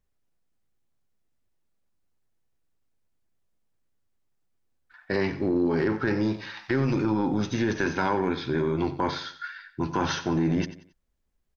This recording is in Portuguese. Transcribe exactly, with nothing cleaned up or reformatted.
É, o, eu para mim, eu, eu- os dias das aulas, eu não posso, não posso esconder isso.